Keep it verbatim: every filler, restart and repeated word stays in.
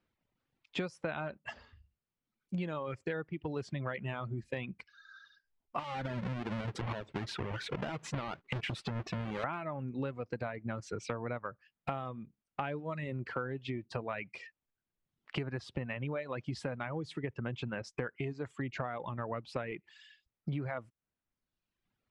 just that, you know, if there are people listening right now who think, oh, I don't need a mental health resource, or that's not interesting to me, or I don't live with the diagnosis, or whatever. Um, I want to encourage you to like give it a spin anyway. Like you said, and I always forget to mention this, there is a free trial on our website. You have